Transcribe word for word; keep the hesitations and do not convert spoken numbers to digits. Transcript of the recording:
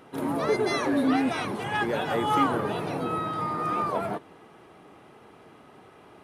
We got eight people.